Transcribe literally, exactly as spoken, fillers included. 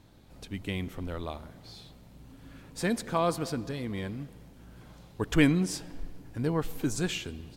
to be gained from their lives. Saints Cosmas and Damian were twins, and they were physicians.